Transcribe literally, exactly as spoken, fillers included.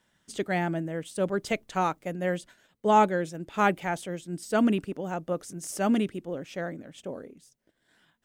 Instagram and there's sober TikTok and there's bloggers and podcasters and so many people have books and so many people are sharing their stories.